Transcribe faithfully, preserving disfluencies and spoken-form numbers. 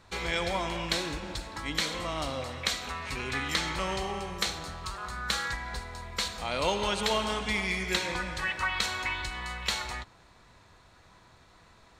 Me wonder in your love, surely you know I always wanna be there.